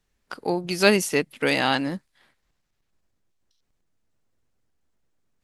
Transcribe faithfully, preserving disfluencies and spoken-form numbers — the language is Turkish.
O güzel hissettiriyor yani.